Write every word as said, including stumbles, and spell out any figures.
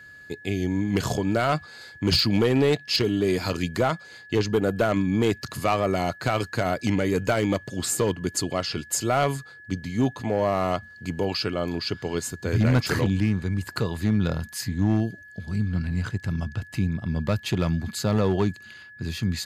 מכונה משומנת של הריגה, יש בן אדם מת כבר על הקרקע עם הידיים הפרוסות בצורה של צלב, בדיוק כמו הגיבור שלנו שפורס את הידיים שלו. אם מתחילים ומתקרבים לציור, רואים לו נניח את המבטים, המבט של המוצא להורג, וזה שמסתכל,